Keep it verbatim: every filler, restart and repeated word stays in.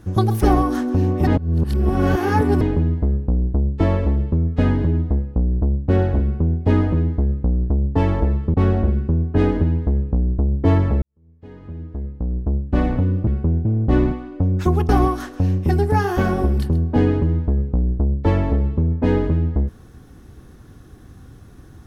on the floor. Who would know in the round?